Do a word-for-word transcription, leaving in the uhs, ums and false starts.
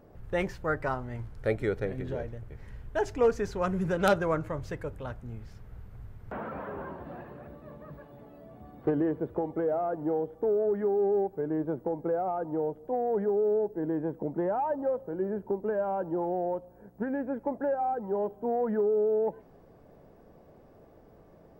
Thanks for coming. Thank you. Thank I you. Enjoyed it. Let's close this one with another one from six o'clock news. Felices cumpleaños tuyo, felices cumpleaños tuyo, felices cumpleaños, felices cumpleaños, felices cumpleaños tuyo.